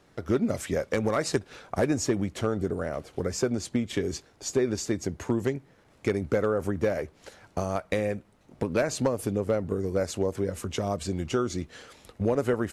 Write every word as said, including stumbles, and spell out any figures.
good enough yet. And when I said, I didn't say we turned it around. What I said in the speech is the state of the state's improving, getting better every day. Uh, and but last month in November, the last month we have for jobs in New Jersey, one of every